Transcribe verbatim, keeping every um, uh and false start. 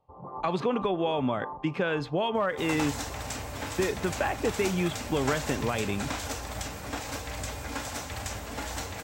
I was going to go Walmart because Walmart is the the fact that they use fluorescent lighting